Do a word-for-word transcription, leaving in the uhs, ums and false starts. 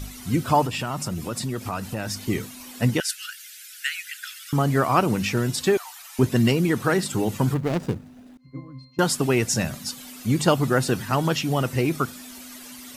You call the shots on what's in your podcast queue. And guess what? Now you can call them on your auto insurance too with the Name Your Price tool from Progressive. It works just the way it sounds. You tell Progressive how much you want to pay for